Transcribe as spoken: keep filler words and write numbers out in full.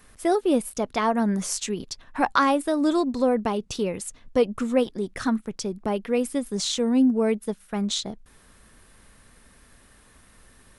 Sylvia stepped out on the street, her eyes a little blurred by tears, but greatly comforted by Grace's assuring words of friendship.